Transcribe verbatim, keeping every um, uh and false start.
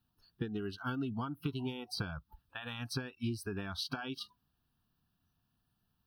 then there is only one fitting answer. That answer is that our state